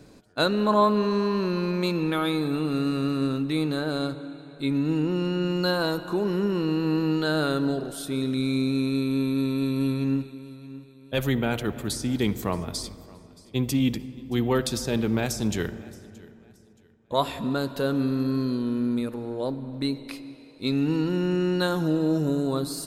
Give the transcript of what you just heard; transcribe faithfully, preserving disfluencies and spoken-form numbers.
أمرا من عندنا إنا كنا مرسلين. Every matter proceeding from us. Indeed, we were to send a messenger. رحمة من ربك إنه هو